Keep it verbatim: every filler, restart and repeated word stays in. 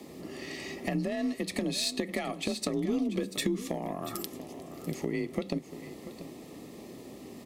And then it's going to stick out just a little bit too far. If we put them